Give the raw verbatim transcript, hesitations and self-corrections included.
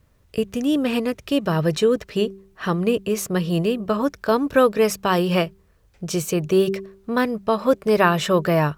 इतनी मेहनत के बावजूद भी हमने इस महीने बहुत कम प्रोग्रेस पाई है जिसे देख मन बहुत निराश हो गया।